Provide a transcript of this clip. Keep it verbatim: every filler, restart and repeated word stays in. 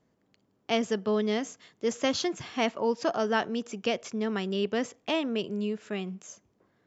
As a bonus, the sessions have also allowed me to get to know my neighbours and make new friends